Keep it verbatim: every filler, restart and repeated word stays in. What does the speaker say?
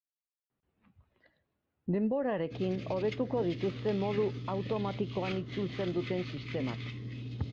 Denborarekin hobetuko dituzte modu automatikoan itzultzen duten sistemak.